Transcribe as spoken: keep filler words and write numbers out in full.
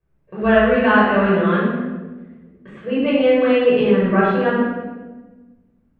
whatever you got going on, sleeping in late and rushing out the